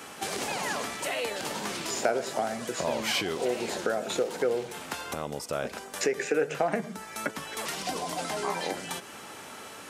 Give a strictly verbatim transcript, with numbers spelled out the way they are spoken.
satisfying to see oh, shoot. all the sprout shots go. I almost died. Like six at a time.